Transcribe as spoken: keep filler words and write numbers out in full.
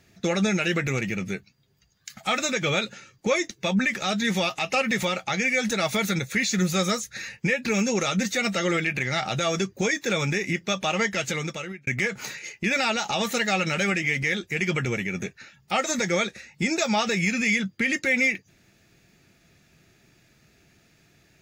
தொடர்ந்து நடைபெற்று வருகிறது. அடுத்த தகவல், Kuwait public authority for agriculture affairs and fish resources நேற்று வந்து ஒரு அதிர்ச்சியான தகவல் வெளியிட்டிருக்காங்க. அதாவது குவைத்துல வந்து இப்ப பறவை காய்ச்சல் வந்து பரவிட்டு இருக்கு. இதனால அவசர கால நடவடிக்கைகள் எடுக்கப்பட்டு வருகிறது. அடுத்த தகவல், இந்த மாத இறுதியில் பிலிப்பைனி